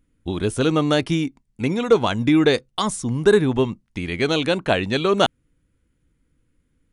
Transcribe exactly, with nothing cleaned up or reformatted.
ഉരസല് നന്നാക്കി നിങ്ങളുടെ വണ്ടിയുടെ ആ സുന്ദരരൂപം തിരികെ നൽകാൻ കഴിഞ്ഞല്ലോന്നാ.